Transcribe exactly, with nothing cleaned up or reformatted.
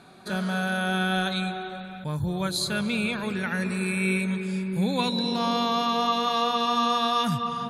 السماء وهو السميع العليم. هو الله